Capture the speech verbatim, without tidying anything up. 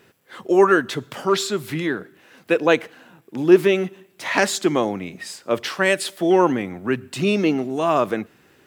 ordered to persevere, that like living testimonies of transforming, redeeming love and